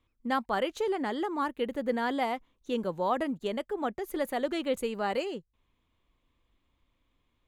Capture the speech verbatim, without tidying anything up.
நான் பரீட்சைல நல்ல மார்க் எடுத்ததுனால, எங்க வார்டன் எனக்கு மட்டும் சில சலுகைகள் செய்வாரே...